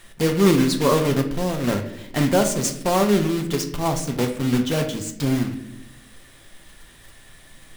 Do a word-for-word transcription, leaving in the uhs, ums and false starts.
Their rooms were over the parlor, and thus as far removed as possible from the judge's den.